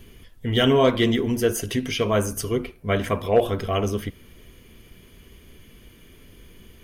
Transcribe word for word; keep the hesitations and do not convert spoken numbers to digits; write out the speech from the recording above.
Im Januar gehen die Umsätze typischerweise zurück, weil die Verbraucher gerade so viel